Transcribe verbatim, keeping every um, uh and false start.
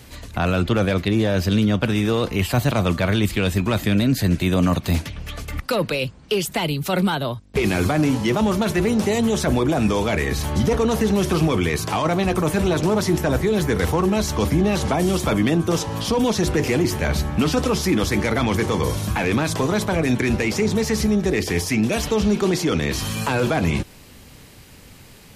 A la altura de Alquerías El Niño Perdido está cerrado el carril izquierdo de circulación en sentido norte. COPE. Estar informado. En Albani llevamos más de veinte años amueblando hogares. Ya conoces nuestros muebles. Ahora ven a conocer las nuevas instalaciones de reformas, cocinas, baños, pavimentos. Somos especialistas. Nosotros sí nos encargamos de todo. Además, podrás pagar en treinta y seis meses sin intereses, sin gastos ni comisiones. Albani.